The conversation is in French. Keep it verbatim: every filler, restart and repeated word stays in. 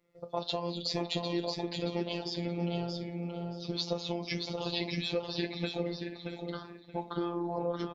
À partir de toutes ces petites villes, ces petites villes, c'est une station où tu peux pratiquer, tu peux pratiquer, donc voilà, je